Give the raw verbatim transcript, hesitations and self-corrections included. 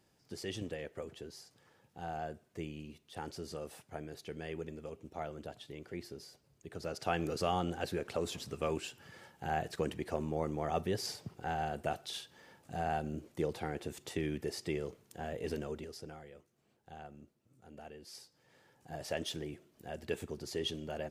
decision day approaches, uh, the chances of Prime Minister May winning the vote in Parliament actually increases. Because as time goes on, as we get closer to the vote, uh, it's going to become more and more obvious uh, that um, the alternative to this deal uh, is a no-deal scenario. Um, and that is uh, essentially uh, the difficult decision that